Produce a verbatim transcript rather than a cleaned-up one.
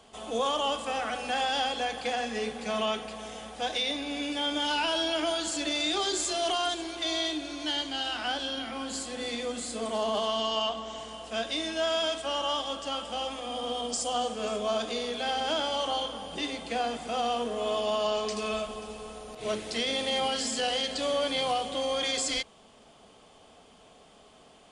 ورفعنا لك ذكرك فإن مع العسر يسرا إن مع العسر يسرا فإذا فرغت فانصب وإلى ربك فارغب والتين والزيتون وطور سينين